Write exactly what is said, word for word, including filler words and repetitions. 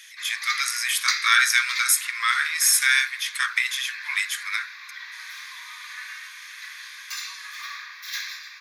De todas as estatais, é uma das que mais serve de cabide de político, né?